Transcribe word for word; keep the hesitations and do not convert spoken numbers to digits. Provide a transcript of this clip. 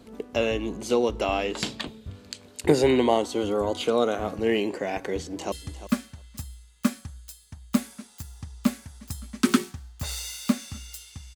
and then Zilla dies. Because then the monsters are all chilling out, and they're eating crackers and tell. tell